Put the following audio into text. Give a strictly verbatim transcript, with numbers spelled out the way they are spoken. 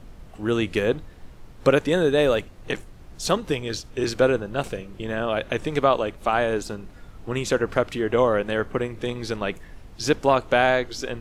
really good. But at the end of the day, like, if something is, is better than nothing, you know, I, I think about like Fayez and when he started Prep to Your Door and they were putting things in like Ziploc bags and